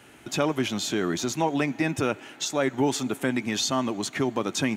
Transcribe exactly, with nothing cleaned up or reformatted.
the television series. It's not linked into Slade Wilson defending his son that was killed by the Teen